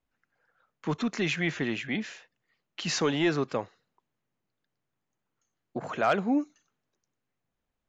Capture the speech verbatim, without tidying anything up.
pour toutes les juifs et les juifs qui sont liés au temps. Uchlalhu,